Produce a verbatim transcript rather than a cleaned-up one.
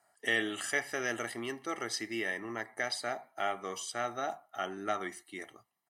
El jefe del regimiento residía en una casa adosada al lado izquierdo.